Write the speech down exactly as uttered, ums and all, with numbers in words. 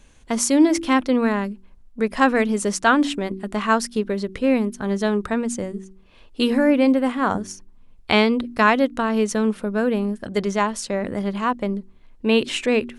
As soon as Captain Rag recovered his astonishment at the housekeeper's appearance on his own premises, he hurried into the house, and, guided by his own forebodings of the disaster that had happened, made straight